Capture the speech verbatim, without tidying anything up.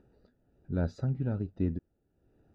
La singularité de